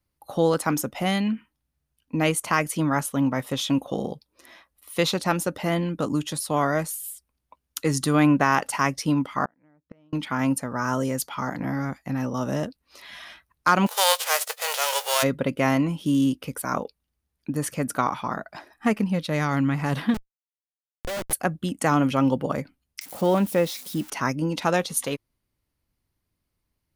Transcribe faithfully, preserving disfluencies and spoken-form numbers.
Cole attempts a pin. Nice tag team wrestling by Fish and Cole. Fish attempts a pin, but Luchasaurus is doing that tag team partner thing, trying to rally his partner, and I love it. Adam Cole tries to pin Jungle Boy, but again, he kicks out. This kid's got heart. I can hear J R in my head. It's a beatdown of Jungle Boy. Cole and Fish keep tagging each other to stay.